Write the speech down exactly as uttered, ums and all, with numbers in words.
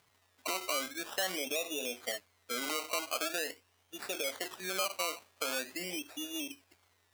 چون از دوستم مداد گرفتم. بهو گفتم خوبه، دوست داخل چیزی نخواد، فرازی چیزی